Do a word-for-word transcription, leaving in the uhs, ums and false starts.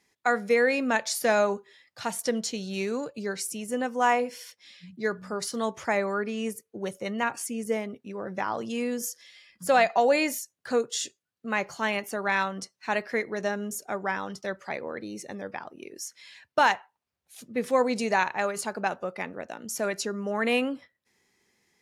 are very much so custom to you, your season of life, your personal priorities within that season, your values. So I always coach my clients around how to create rhythms around their priorities and their values. But f- before we do that, I always talk about bookend rhythms. So it's your morning,